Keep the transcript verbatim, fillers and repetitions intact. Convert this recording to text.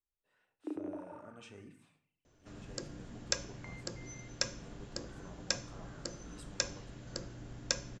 فانا شايف انا شايف انك ممكن تروح مع فريق. انا كنت بدخل على موقع اسمه يلا تيم،